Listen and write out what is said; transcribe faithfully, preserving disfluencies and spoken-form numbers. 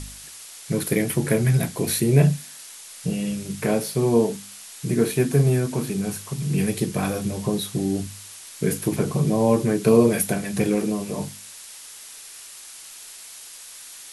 Me gustaría enfocarme en la cocina. En caso, digo, sí he tenido cocinas con- bien equipadas, ¿no? Con su estufa con horno y todo. Honestamente, el horno no.